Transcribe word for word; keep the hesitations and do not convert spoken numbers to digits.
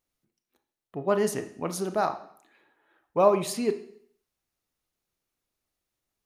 But what is it? What is it about? Well, you see it